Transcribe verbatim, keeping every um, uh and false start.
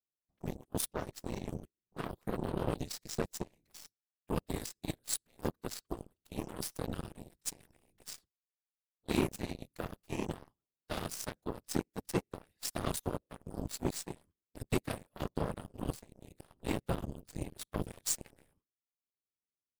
Viņa uzplaiksnījumi nav chronoloģiski secīgas, toties ir spilgtas un kino scenārija cienīgas. Līdzīgi kā kino, tās seko cita citai, stāstot par mums visiem, ne tikai autoram nozīmīgām lietām un dzīves pavērsieniem.